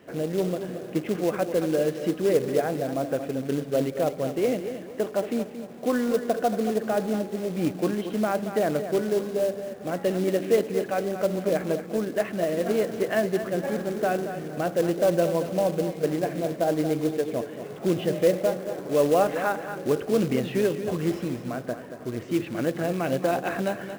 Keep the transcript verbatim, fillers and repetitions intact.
احنا اليوم كي تشوفوا حتى السيت ويب اللي عندنا معناتها بالنسبه لكاب بوان تي ان تلقى فيه كل التقدم اللي قاعدين نقوموا به، كل الاجتماعات نتاعنا، كل معناتها الملفات اللي قاعدين نقدموا فيها احنا كل احنا هذه سي ان دي برانسيب نتاع معناتها ليتا دافونسمون بالنسبه لنا احنا نتاع لي نيغوسياسيون، تكون شفافه وواضحه وتكون بيان سور بروغريسيف. معناتها بروغريسيف معناتها معناتها احنا